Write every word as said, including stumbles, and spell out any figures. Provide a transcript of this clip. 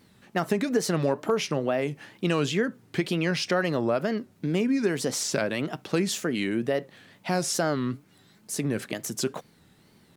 Now, think of this in a more personal way. You know, as you're picking your starting eleven, maybe there's a setting, a place for you that has some significance. It's a